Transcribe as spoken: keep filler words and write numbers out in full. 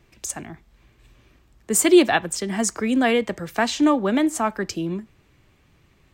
center. The city of Evanston has greenlighted the professional women's soccer team,